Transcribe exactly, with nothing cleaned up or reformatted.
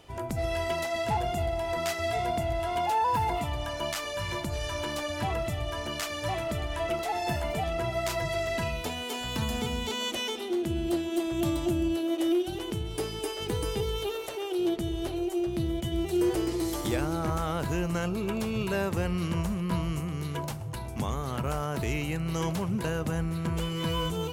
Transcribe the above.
നല്ലവൻ മാറാതെ എന്നുമുണ്ടവൻ.